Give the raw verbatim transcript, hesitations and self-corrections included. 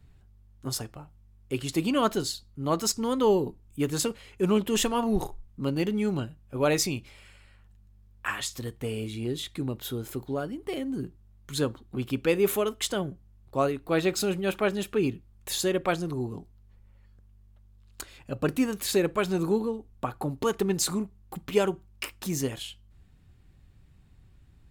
Não sei, pá. É que isto aqui nota-se. Nota-se que não andou. E atenção, eu não lhe estou a chamar burro. De maneira nenhuma. Agora é assim. Há estratégias que uma pessoa de faculdade entende. Por exemplo, Wikipédia fora de questão. Quais é que são as melhores páginas para ir? Terceira página de Google. A partir da terceira página de Google, pá, completamente seguro, copiar o que quiseres.